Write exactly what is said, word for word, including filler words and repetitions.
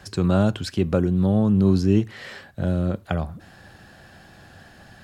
Estomac, tout ce qui est ballonnement, nausée. Euh, alors,